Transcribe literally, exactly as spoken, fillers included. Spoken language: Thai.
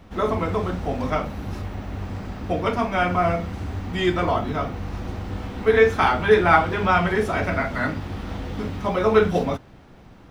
แล้วทำไมต้องเป็นผมครับผมก็ทำงานมาดีตลอดนี่ครับไม่ได้ขาดไม่ได้ลาไม่ได้มาไม่ได้สายขนาดนั้นทำไมต้องเป็นผม